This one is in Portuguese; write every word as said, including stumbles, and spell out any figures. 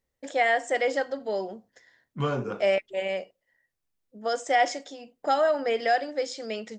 Que é a cereja do bolo. Manda. É, você acha que qual é o melhor investimento